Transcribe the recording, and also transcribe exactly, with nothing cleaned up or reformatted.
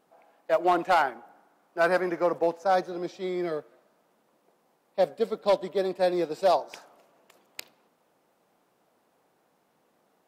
at one time, not having to go to both sides of the machine or have difficulty getting to any of the cells.